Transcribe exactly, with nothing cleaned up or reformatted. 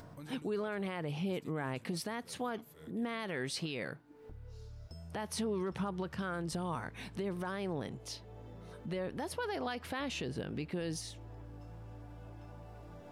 We learn how to hit right, because that's what matters here. That's who Republicans are. They're violent. They're, that's why they like fascism, because